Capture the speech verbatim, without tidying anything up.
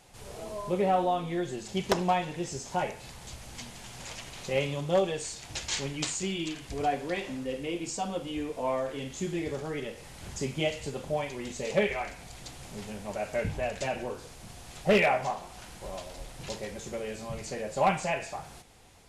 Look at how long yours is. Keep in mind that this is tight. Okay, and you'll notice when you see what I've written that maybe some of you are in too big of a hurry to, to get to the point where you say, hey, I, no, that, that, that bad word. Hey, I'm, well, okay, Mister Billy doesn't let me say that, so I'm satisfied.